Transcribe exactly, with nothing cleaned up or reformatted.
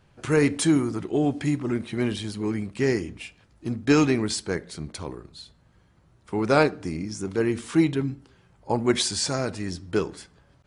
Pray, too, that all people and communities will engage in building respect and tolerance. For without these, the very freedom on which society is built